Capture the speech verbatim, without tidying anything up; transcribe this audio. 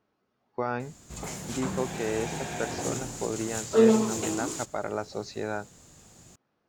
Juan dijo que estas personas podrían ser una amenaza para la sociedad.